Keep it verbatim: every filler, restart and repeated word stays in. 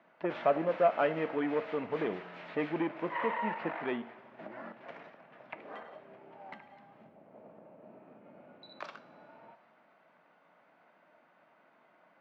স্বাধীনতা আইনে পরিবর্তন হলেও সেগুলির প্রত্যেকটির ক্ষেত্রেই